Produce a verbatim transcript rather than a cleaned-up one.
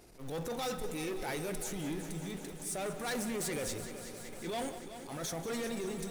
গতকাল থেকে টাইগার থ্রির টিকিট সারপ্রাইজলি এসে গেছে এবং আমরা সকলেই জানি যেদিন